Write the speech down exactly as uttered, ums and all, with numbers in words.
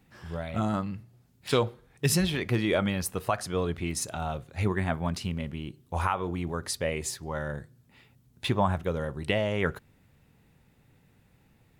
Right. Um, so it's interesting because you, I mean, it's the flexibility piece of, hey, we're going to have one team, maybe we'll have a WeWork space where people don't have to go there every day, or